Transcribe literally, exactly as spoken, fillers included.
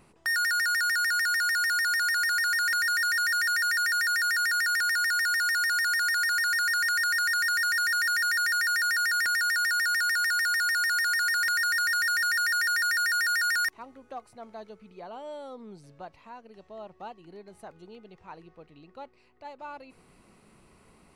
Hang tu talks nam ta jo P D Alams, but hag ri kapor pat igre dan sab jungi bani phal lagi poti lingkot tai bari.